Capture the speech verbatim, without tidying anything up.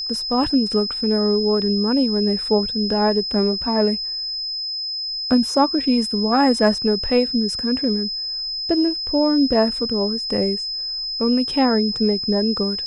The Spartans looked for no reward in money when they fought and died at Thermopylae, and Socrates the wise asked no pay from his countrymen, but lived poor and barefoot all his days, only caring to make men good.